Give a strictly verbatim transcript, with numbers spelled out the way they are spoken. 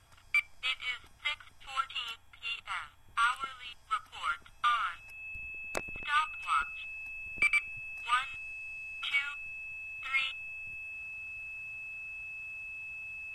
It is six forty p m Hourly report on. Stopwatch. One, two, three.